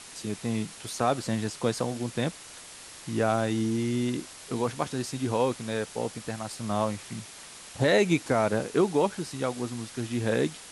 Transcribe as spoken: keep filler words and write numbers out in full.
Assim, eu tenho, tu sabe, assim, a gente já se conhece há algum tempo. E aí, eu gosto bastante assim, de rock, né? Pop internacional, enfim. Reggae, cara, eu gosto assim, de algumas músicas de reggae.